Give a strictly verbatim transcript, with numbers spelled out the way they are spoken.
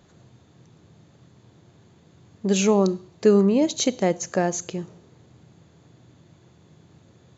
джон ты умеешь читать сказки